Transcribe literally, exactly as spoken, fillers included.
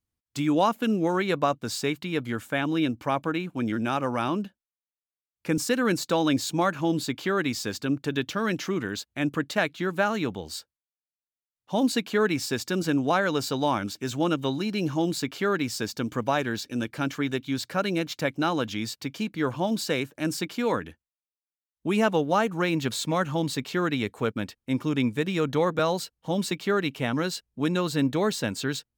Do you often worry about the safety of your family and property when you're not around? Consider installing smart home security system to deter intruders and protect your valuables. Home security systems and wireless alarms is one of the leading home security system providers in the country that use cutting-edge technologies to keep your home safe and secured. We have a wide range of smart home security equipment, including video doorbells, home security cameras, windows and door sensors,